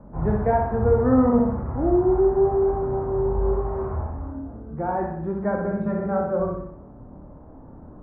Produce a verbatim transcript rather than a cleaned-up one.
Just got to the room. Ooh. Guys, just got done checking out the hotel.